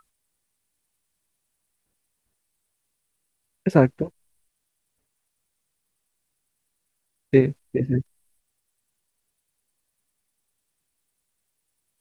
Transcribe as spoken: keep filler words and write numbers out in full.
Exacto. Sí, sí, sí.